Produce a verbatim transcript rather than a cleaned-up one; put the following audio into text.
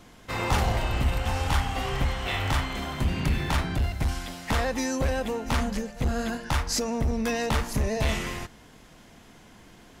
Have you ever wondered why so many fail?